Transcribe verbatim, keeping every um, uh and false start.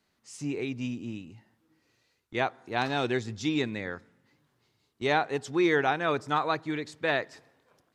C A D E. Yep, yeah, I know, there's a G in there. Yeah, it's weird. I know, it's not like you would expect.